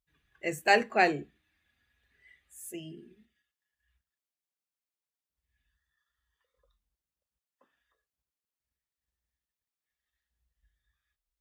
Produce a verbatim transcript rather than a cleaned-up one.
Es tal cual. Sí.